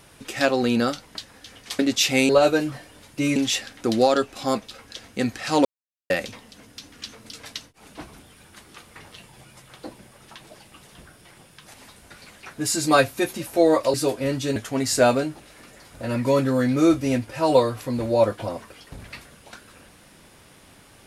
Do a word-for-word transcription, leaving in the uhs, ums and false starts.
Catalina. I'm going to change eleven D the water pump impeller today. This is my fifty-four diesel engine twenty-seven, and I'm going to remove the impeller from the water pump.